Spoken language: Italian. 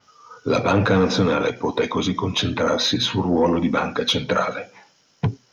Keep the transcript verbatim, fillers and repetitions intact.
La Banca Nazionale poté così concentrarsi sul ruolo di banca centrale.